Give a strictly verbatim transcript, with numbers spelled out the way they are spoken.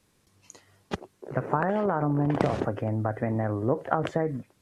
The fire alarm went off again, but when I looked outside